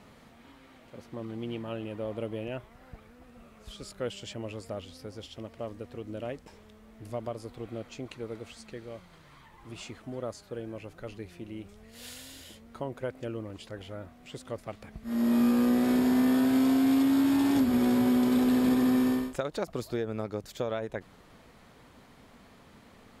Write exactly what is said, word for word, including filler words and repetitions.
Teraz mamy minimalnie do odrobienia. Wszystko jeszcze się może zdarzyć. To jest jeszcze naprawdę trudny rajd. Dwa bardzo trudne odcinki. Do tego wszystkiego wisi chmura, z której może w każdej chwili konkretnie lunąć. Także wszystko otwarte. Cały czas prostujemy nogę od wczoraj. Tak